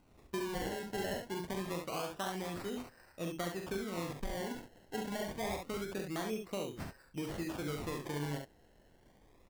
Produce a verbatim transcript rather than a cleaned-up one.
in terms of our finances and budgeting and plans, international accredited money code, which is the location